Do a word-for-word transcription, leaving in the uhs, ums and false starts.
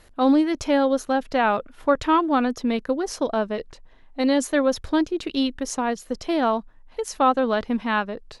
Only the tail was left out, for Tom wanted to make a whistle of it, and as there was plenty to eat besides the tail, his father let him have it.